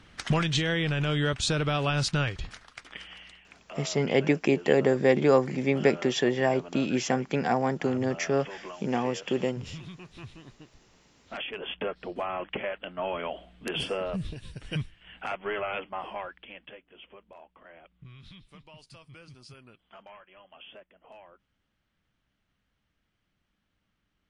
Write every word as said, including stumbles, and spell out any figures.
Morning, Jerry, and I know you're upset about last night. As an educator, the value of giving back to society is something I want to nurture in our students. I should have stuck to Wildcat and oil. This, uh, I've realized my heart can't take this football crap. Football's tough business, isn't it? I'm already on my second heart.